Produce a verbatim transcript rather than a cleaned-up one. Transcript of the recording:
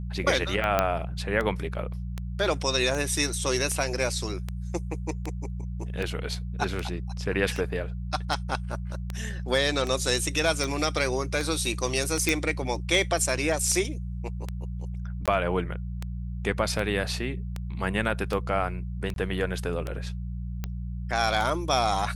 Así que bueno, sería, sería complicado. Pero podrías decir, soy de sangre azul. Eso es, eso sí, sería especial. Bueno, no sé si quieres hacerme una pregunta, eso sí, comienza siempre como, ¿qué pasaría si? Vale, Wilmer. ¿Qué pasaría si mañana te tocan veinte millones de dólares? ¡Caramba!